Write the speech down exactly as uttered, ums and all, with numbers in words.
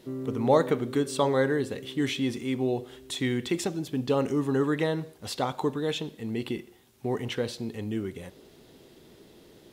But the mark of a good songwriter is that he or she is able to take something that's been done over and over again, a stock chord progression, and make it more interesting and new again.